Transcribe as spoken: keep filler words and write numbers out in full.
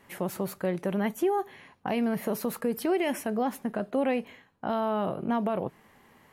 философская альтернатива, а именно философская теория, согласно которой э, наоборот.